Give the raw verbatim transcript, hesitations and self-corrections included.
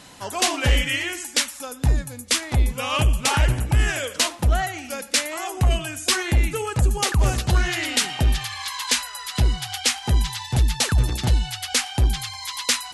Go, ladies. It's a living dream. Love, life, live. Come play the game. Our world is free. Do it to one but free.